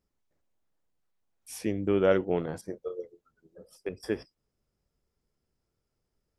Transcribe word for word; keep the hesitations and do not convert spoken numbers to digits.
Sin duda alguna, sin duda alguna. Sí, sí.